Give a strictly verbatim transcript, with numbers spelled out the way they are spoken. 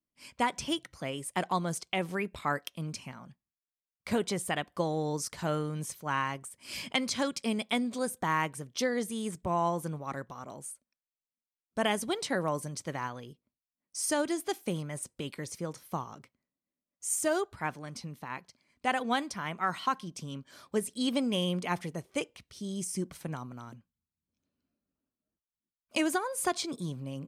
that take place at almost every park in town. Coaches set up goals, cones, flags, and tote in endless bags of jerseys, balls, and water bottles. But as winter rolls into the valley, so does the famous Bakersfield fog. So prevalent, in fact, that at one time our hockey team was even named after the thick pea soup phenomenon. It was on such an evening